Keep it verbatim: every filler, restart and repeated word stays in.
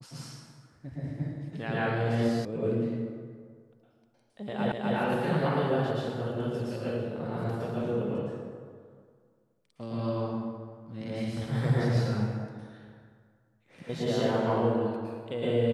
يعني قول لي. آه، على على فكرة أنا عمري وحش عشان كنت نفس السؤال أنا افتكرته برضه. اه ماشي. ماشي يا عم، هقول لك.